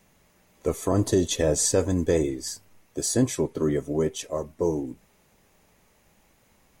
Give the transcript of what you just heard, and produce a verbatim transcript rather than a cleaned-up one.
The frontage has seven bays, the central three of which are bowed.